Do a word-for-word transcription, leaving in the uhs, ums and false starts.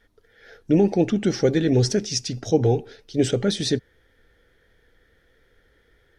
Nous manquons toutefois d'éléments statistiques probants qui ne soient pas susceptibles